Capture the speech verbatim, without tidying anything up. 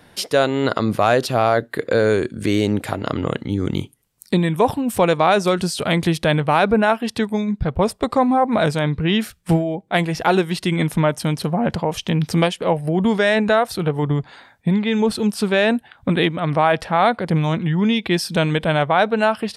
ich dann am Wahltag äh, wählen kann am neunten Juni. In den Wochen vor der Wahl solltest du eigentlich deine Wahlbenachrichtigung per Post bekommen haben, also einen Brief, wo eigentlich alle wichtigen Informationen zur Wahl draufstehen. Zum Beispiel auch, wo du wählen darfst oder wo du hingehen musst, um zu wählen. Und eben am Wahltag, dem neunten Juni, gehst du dann mit deiner Wahlbenachrichtigung